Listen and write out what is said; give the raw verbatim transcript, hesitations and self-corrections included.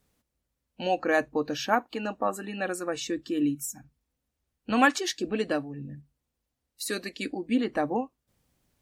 Мокрые от пота шапки наползли на розовощекие лица. Но мальчишки были довольны. Все-таки убили того,